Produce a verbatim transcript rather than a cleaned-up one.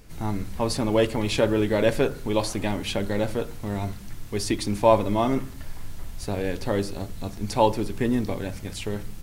Um, obviously on the weekend we showed really great effort. We lost the game, we showed great effort. We're um, we're six and five at the moment. So yeah, Torrey's uh, entitled to his opinion, but we don't think it's true.